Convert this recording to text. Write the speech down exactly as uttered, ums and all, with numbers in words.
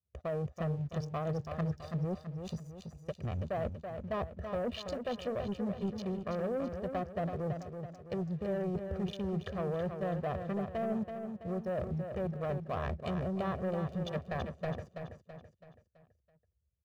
place and just thought it was kind of cute, just, just sickening. But that push to sexual intimacy too early, the fact that it was, it was very pushy, coercive, that kind of thing, was a big red flag. And in that relationship, that sex